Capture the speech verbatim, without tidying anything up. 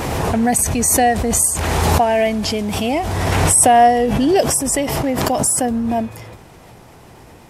and rescue service fire engine here. So looks as if we've got some um,